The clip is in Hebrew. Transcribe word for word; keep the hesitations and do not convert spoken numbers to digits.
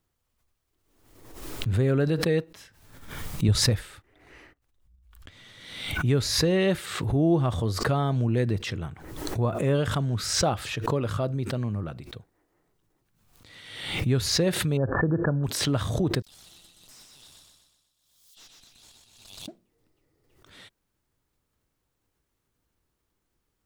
ויולדת את יוסף. יוסף הוא החוזקה המולדת שלנו. הוא הערך המוסף שכל אחד מאיתנו נולד איתו. יוסף מייצג את המוצלחות.